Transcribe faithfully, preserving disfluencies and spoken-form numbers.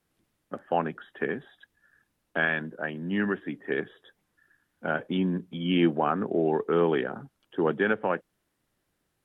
a phonics test and a numeracy test uh, in year one or earlier to identify